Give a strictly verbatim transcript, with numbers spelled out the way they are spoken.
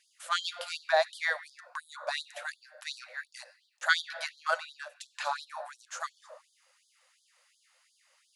Frank came back here with your, your bank failure and trying to get money enough to tie you over the trouble.